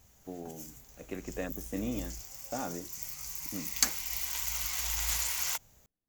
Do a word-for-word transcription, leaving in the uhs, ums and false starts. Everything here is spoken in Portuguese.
O, aquele que tem a piscininha, sabe? Hum.